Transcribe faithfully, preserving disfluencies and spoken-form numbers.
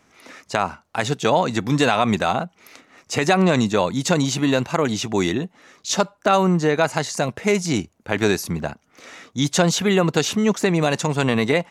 자, 아셨죠? 이제 문제 나갑니다. 재작년이죠. 이천이십일 년 팔월 이십오일 셧다운제가 사실상 폐지 발표됐습니다. 이천십일 년부터 십육 세 미만의 청소년에게